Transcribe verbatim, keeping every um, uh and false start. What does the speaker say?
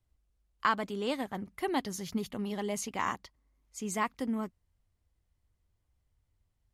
Aber die Lehrerin kümmerte sich nicht um ihre lässige Art. Sie sagte nur: